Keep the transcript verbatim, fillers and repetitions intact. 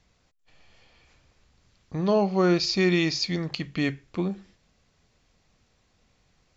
новые серии свинки пеппы